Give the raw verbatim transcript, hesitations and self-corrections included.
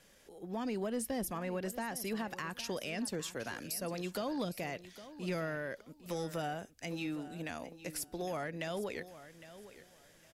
Mommy, what is this? Mommy, what is that? So you have actual answers for them. So when you go look at your vulva and you, you know, explore, know what you're